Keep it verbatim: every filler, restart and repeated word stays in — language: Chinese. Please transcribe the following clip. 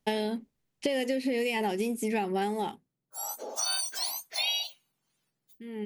嗯，这个就是有点脑筋急转弯了。嗯，